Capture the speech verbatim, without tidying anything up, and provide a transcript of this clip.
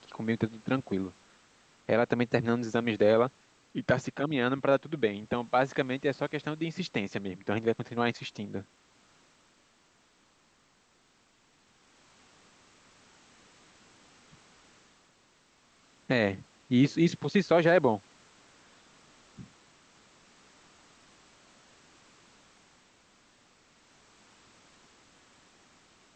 que comigo tá tudo tranquilo. Ela também terminando os exames dela e tá se caminhando para dar tudo bem. Então, basicamente, é só questão de insistência mesmo. Então, a gente vai continuar insistindo. É, e isso, isso por si só já é bom.